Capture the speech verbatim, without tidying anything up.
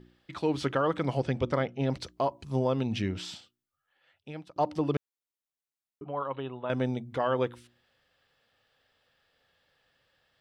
the cloves, the garlic, and the whole thing, but then I amped up the lemon juice. Amped up the lemon more of a lemon garlic.